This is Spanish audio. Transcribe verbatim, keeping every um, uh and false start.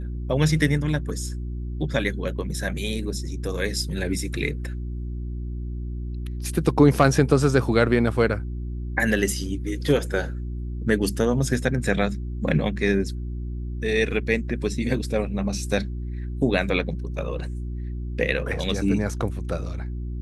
Aún así teniéndola, pues, uh, salí a jugar con mis amigos y todo eso en la bicicleta. Sí te tocó infancia entonces de jugar bien afuera. Ándale, sí, de hecho hasta me gustaba más que estar encerrado. Bueno, aunque des- de repente, pues sí me gustaba nada más estar jugando a la computadora. Pero Pues aún ya así, tenías computadora.